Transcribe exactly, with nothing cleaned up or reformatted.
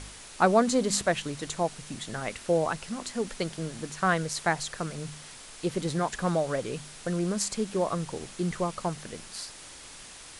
I wanted especially to talk with you tonight, for I cannot help thinking that the time is fast coming, if it has not come already, when we must take your uncle into our confidence.